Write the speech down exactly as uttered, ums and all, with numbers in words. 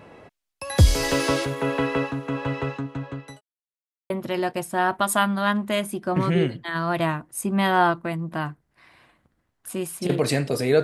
Entre lo que estaba pasando antes y cómo viven Ujú. ahora. Sí me he dado cuenta. Sí, sí. cien por ciento, seguir